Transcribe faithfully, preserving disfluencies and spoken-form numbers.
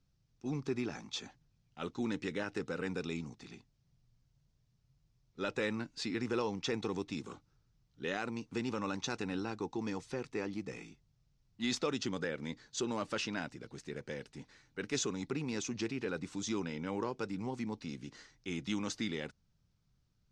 Punte di lance, alcune piegate per renderle inutili. La Ten si rivelò un centro votivo. Le armi venivano lanciate nel lago come offerte agli dei. Gli storici moderni sono affascinati da questi reperti, perché sono i primi a suggerire la diffusione in Europa di nuovi motivi e di uno stile artistico